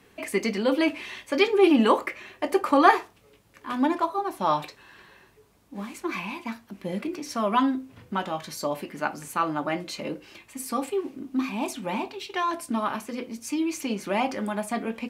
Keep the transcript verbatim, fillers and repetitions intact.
because it did lovely. So I didn't really look at the colour, and when I got home I thought, why is my hair that burgundy? So I rang my daughter Sophie, because that was the salon I went to. I said, Sophie, my hair's red. And she said, oh, it's not. I said, it, it seriously is red. And when I sent her a picture,